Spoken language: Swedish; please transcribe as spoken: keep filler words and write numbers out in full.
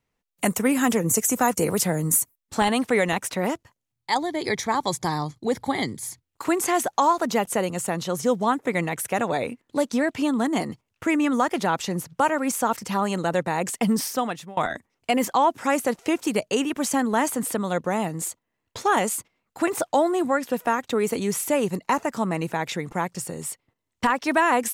and three sixty-five day returns. Planning for your next trip? Elevate your travel style with Quince. Quince has all the jet-setting essentials you'll want for your next getaway, like European linen, premium luggage options, buttery soft Italian leather bags, and so much more. And is all priced at fifty to eighty percent less than similar brands. Plus, Quince only works with factories that use safe and ethical manufacturing practices. Pack your bags